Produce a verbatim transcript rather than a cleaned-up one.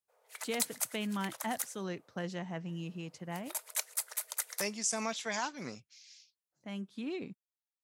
Jeff, it's been my absolute pleasure having you here today. Thank you so much for having me. Thank you.